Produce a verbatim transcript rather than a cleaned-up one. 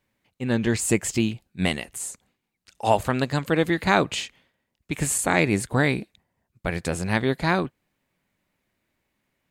in under sixty minutes. All from the comfort of your couch. Because society is great, but it doesn't have your couch.